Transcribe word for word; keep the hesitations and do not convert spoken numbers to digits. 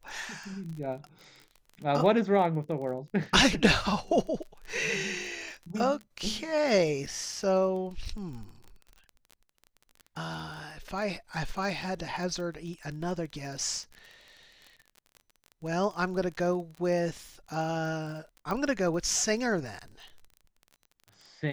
Yeah. Uh, uh, what is wrong with the world? I know. Okay, so hmm. Uh, if I if I had to hazard another guess, well, I'm gonna go with uh, I'm gonna go with singer then.